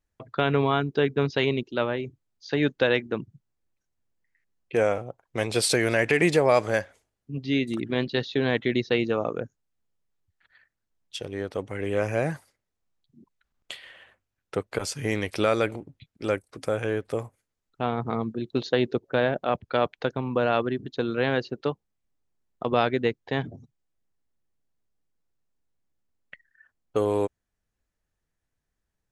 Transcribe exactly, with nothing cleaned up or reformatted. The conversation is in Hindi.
आपका अनुमान तो एकदम सही निकला भाई। सही उत्तर है एकदम। क्या मैनचेस्टर यूनाइटेड ही जवाब है? जी जी, मैनचेस्टर यूनाइटेड ही सही जवाब है। चलिए तो बढ़िया है। तुक्का सही निकला लग लगता है ये तो। हाँ हाँ, बिल्कुल सही तुक्का है आपका। अब तक हम बराबरी पे चल रहे हैं वैसे तो। अब आगे देखते हैं। तो